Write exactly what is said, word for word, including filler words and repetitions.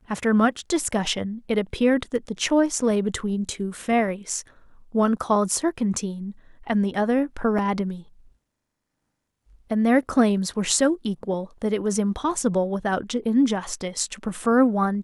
After much discussion, it appeared that the choice lay between two fairies, one called Serpentine and the other Parademy. And their claims were so equal that it was impossible without injustice to prefer one